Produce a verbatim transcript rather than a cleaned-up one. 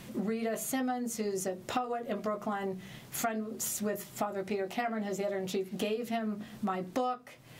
Rita Simmons, who's a poet in Brooklyn, friends with Father Peter Cameron, his editor-in-chief, gave him my book.